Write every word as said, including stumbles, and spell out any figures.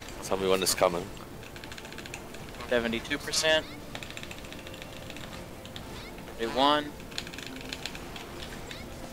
Tell me when it's coming. seventy-two percent. thirty-one.